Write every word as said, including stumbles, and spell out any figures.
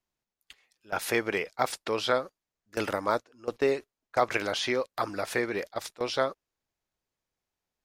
La febre aftosa del ramat no té cap relació amb la febre aftosa